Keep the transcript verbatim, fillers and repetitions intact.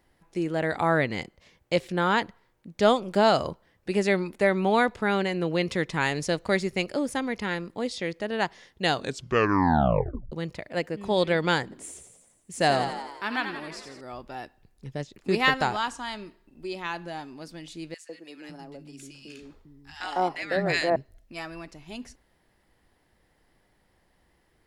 the letter R in it. If not, don't go, because they're they're more prone in the winter time. So of course you think, oh, summertime, oysters, da da da. No, it's better winter, like the colder months. So I'm not an oyster girl, but if that's we had the last time we had them was when she visited me when I lived in D C. Uh, oh, they were good. good. Yeah, we went to Hank's.